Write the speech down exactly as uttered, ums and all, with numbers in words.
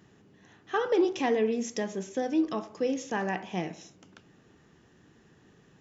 how many calories does a serving of Kueh Salat have